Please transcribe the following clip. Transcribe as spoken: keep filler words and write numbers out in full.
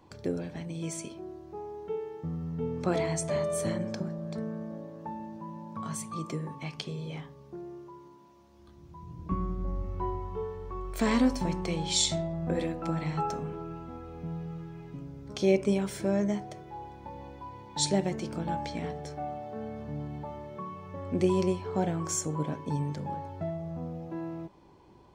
dőlve nézi. Parázdát szántott az idő ekélye. Fáradt vagy te is, örök barátom? Kérdi a földet, s levetik a lapját. Déli harangszóra indul.